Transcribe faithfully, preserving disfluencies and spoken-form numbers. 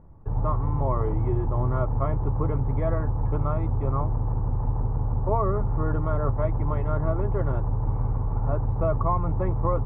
something, or you don't have time to put them together tonight, you know, or for the matter of fact, you might not have internet. That's a common thing for us